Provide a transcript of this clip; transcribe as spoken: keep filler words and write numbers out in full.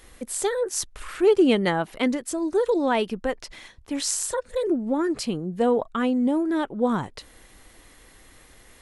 It sounds pretty enough, and it's a little like, but there's something wanting, though I know not what.